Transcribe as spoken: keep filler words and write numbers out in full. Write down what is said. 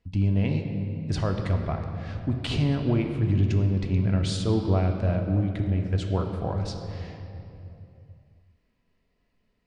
D N A is hard to come by. We can't wait for you to join the team and are so glad that we could make this work for us.